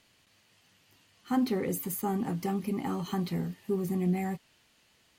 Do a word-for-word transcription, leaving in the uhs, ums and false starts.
Hunter is the son of Duncan L. Hunter, who was an American.